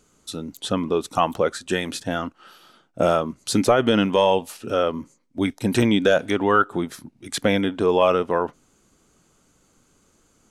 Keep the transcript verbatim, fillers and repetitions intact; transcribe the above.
and some of those complex at Jamestown. Um, since I've been involved, um, we've continued that good work. We've expanded to a lot of our